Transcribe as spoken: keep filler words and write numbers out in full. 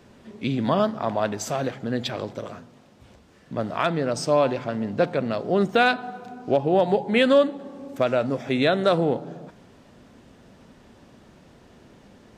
Iman amali salih menен чагылтырган. Man amila salihan min dhakarna untha wa huwa mu'minun falanuhyiyannahu